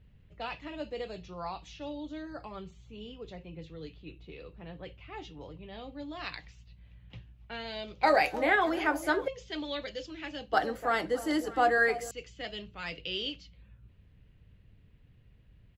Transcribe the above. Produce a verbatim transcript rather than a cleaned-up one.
It's got kind of a bit of a drop shoulder on C, which I think is really cute too. Kind of like casual, you know, relaxed. Um, all right, now we have something similar, but this one has a button front. This is Butterick six seven five eight.